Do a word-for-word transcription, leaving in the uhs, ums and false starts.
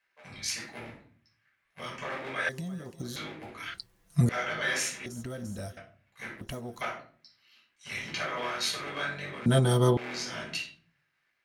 Yagenda okuzuukuka ng'alaba yasibiddwa dda kwe kutabuka. Yayita bawansolo banne bonna n'ababuuza nti